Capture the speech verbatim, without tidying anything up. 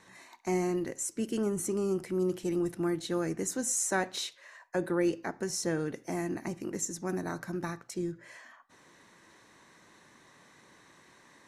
and speaking and singing and communicating with more joy. This was such a great episode, and I think this is one that I'll come back to